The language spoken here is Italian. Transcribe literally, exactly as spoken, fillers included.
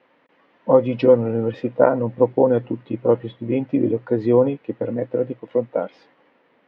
Oggigiorno l'università non propone a tutti i propri studenti delle occasioni che permettano di confrontarsi.